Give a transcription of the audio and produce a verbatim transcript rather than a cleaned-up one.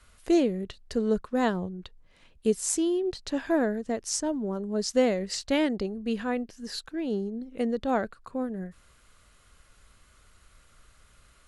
feared to look round. It seemed to her that someone was there standing behind the screen in the dark corner.